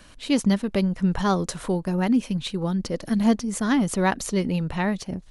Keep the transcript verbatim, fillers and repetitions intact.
She has never been compelled to forego anything she wanted, and her desires are absolutely imperative.